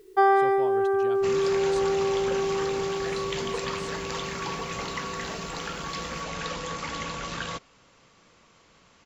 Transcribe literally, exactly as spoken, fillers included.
So far as the Japanese are